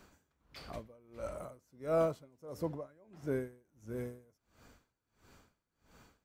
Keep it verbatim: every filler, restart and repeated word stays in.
אבל הסוגיה שאני רוצה לעסוק בה היום זה, זה